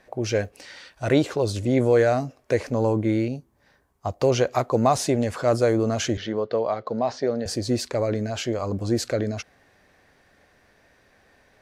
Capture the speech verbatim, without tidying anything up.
že rýchlosť vývoja technológií a to, že ako masívne vchádzajú do našich životov a ako masívne si získavali naši alebo získali naši